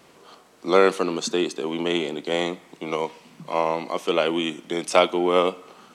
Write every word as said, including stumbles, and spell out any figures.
learn from the mistakes that we made in the game. You know, um, I feel like we didn't tackle well.